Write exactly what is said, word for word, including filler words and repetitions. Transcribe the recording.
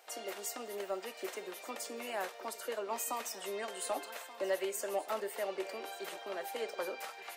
La mission de deux mille vingt-deux qui était de continuer à construire l'enceinte du mur du centre. Il y en avait seulement un de fait en béton et du coup on a fait les trois autres.